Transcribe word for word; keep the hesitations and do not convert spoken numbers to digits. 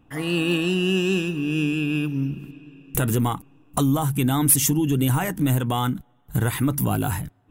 तर्जमा, अल्लाह के नाम से शुरू जो निहायत मेहरबान रहमत वाला है।